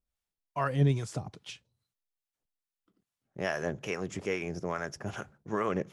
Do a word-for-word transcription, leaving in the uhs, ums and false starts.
are ending in stoppage. Yeah, then Caitlin Chookagian is the one that's going to ruin it